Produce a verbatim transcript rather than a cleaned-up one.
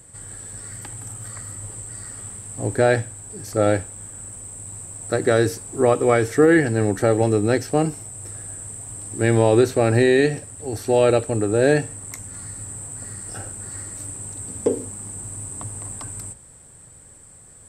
Okay, so that goes right the way through, and then we'll travel on to the next one. Meanwhile, this one here will slide up onto there.